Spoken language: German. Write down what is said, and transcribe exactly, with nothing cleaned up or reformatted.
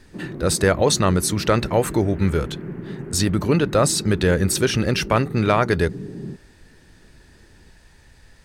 dass der Ausnahmezustand aufgehoben wird. Sie begründet das mit der inzwischen entspannten Lage der